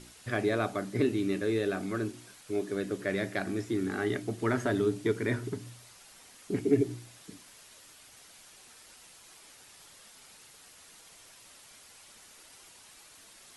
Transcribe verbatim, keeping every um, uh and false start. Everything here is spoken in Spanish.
dejaría la parte del dinero y del amor, como que me tocaría quedarme sin nada, ya con pura salud, yo creo.